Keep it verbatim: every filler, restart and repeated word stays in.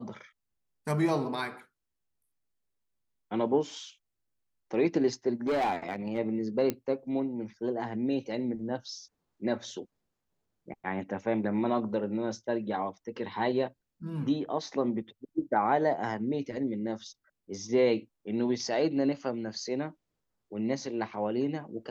اقدر. طب يلا معاك. انا بص، طريقة الاسترجاع يعني هي بالنسبة لي بتكمن من خلال أهمية علم النفس نفسه. يعني أنت فاهم، لما أنا أقدر إن أنا أسترجع وأفتكر حاجة، امم دي أصلا بتدل على أهمية علم النفس. إزاي؟ إنه بيساعدنا نفهم نفسنا والناس اللي حوالينا،